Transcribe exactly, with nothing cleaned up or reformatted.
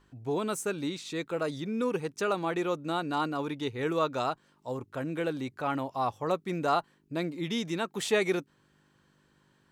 ಬೋನಸ್ಸಲ್ಲಿ ಶೇಕಡ ಇನ್ನೂರ್ ಹೆಚ್ಚಳ ಮಾಡಿರೋದ್ನ ನಾನ್ ಅವ್ರಿಗೆ ಹೇಳ್ವಾಗ ಅವ್ರ್ ಕಣ್ಗಳಲ್ಲಿ ಕಾಣೋ ಆ ಹೊಳಪಿಂದ ನಂಗ್ ಇಡೀ ದಿನ ಖುಷಿಯಾಗಿರತ್ತೆ.